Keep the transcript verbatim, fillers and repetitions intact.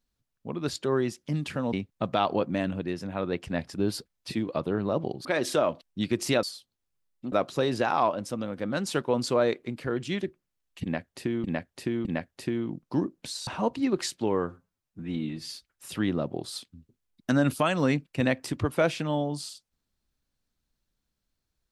What are the stories internally about what manhood is and how do they connect to those two other levels? Okay, so you could see how that plays out in something like a men's circle. And so I encourage you to connect to, connect to, connect to groups. Help you explore these three levels. And then finally, connect to professionals.